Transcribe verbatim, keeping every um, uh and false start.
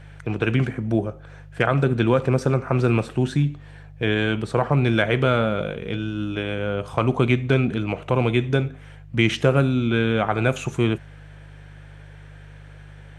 المدربين بيحبوها. في عندك دلوقتي مثلا حمزة المسلوسي، آه، بصراحة من اللعيبة الخلوقة جدا المحترمة جدا، بيشتغل آه، على نفسه في